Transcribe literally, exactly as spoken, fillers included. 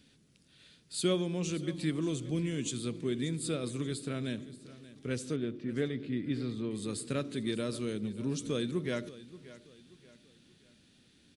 Sve ovo može biti vrlo zbunjujuće za pojedinca, a s druge strane predstavljati veliki izazov za strategije razvoja jednog društva i druge aktivnosti.